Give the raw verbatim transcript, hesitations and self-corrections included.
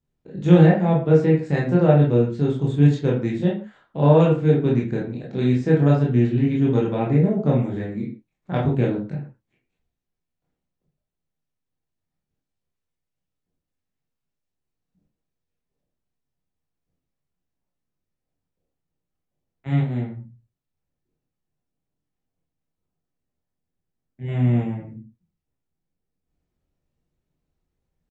जो है आप बस एक सेंसर वाले बल्ब से उसको स्विच कर दीजिए और फिर कोई दिक्कत नहीं है। तो इससे थोड़ा-सा बिजली की जो बर्बादी है ना वो कम हो जाएगी। आपको क्या लगता है? हुँ, हुँ। हुँ।